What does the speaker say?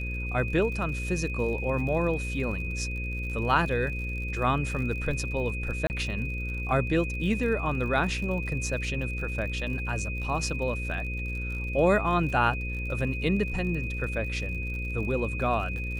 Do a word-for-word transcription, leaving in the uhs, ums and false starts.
are built on physical or moral feelings. The latter, drawn from the principle of perfection, are built either on the rational conception of perfection as a possible effect, or on that of an independent perfection, the will of God,